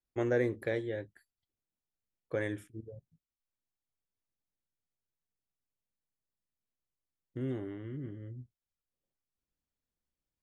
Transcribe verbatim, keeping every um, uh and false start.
Vamos a andar en kayak con el frío. Mm.